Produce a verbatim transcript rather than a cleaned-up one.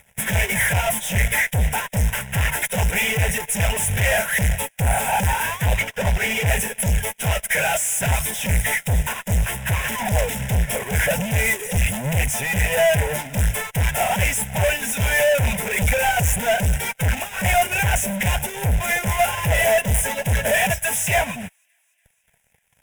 Калихавчик. Кто приедет, те успех. Кто приедет, тот красавчик. Выходные не теряем, а используем прекрасно. Миллион раз в году бывает. Это всем